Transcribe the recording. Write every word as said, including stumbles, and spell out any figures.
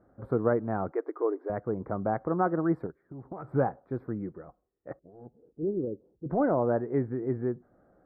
episode right now, get the quote exactly, and come back. But I'm not going to research. Who wants that? Just for you, bro. But anyway, the point of all that is, is that